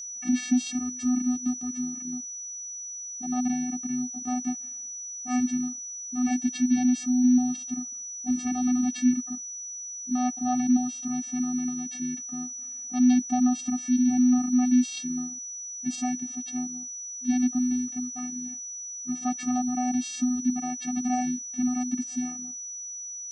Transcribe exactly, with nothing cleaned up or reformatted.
E fossero giorno dopo giorno. La madre era preoccupata. Angela, non è che ci viene su un mostro, un fenomeno da circo. Ma quale mostro e fenomeno da circo? Annetta, nostro figlio è normalissimo. E sai che facciamo? Vieni con me in campagna. Lo faccio lavorare su di braccia, vedrai che lo raddrizziamo.